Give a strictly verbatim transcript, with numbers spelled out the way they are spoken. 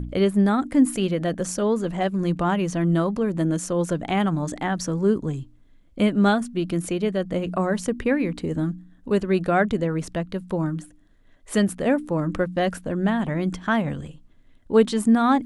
It is not conceded that the souls of heavenly bodies are nobler than the souls of animals absolutely. It must be conceded that they are superior to them with regard to their respective forms, since their form perfects their matter entirely, which is not